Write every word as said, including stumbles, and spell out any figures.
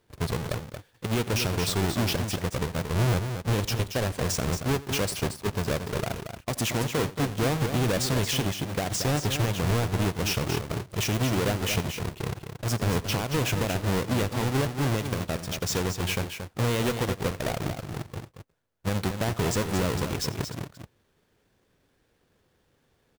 hozott be. Egy gyilkosságról szóló újságcikket adott meg a nőnek, miért csak egy telefonszámot írt, és azt hoz ötezer dollár. Azt is mondta, hogy tudja, hogy Iverson még segítik Garciát, és megvan a gyilkosság után, és hogy Rivérát is segítségként. Ezután, hogy Charlie és a barátnője ilyet hangulat, negyven perces beszélgetése, amelyet gyakorlatilag elárulták. Nem tudták, hogy az ef bé i az egész egész.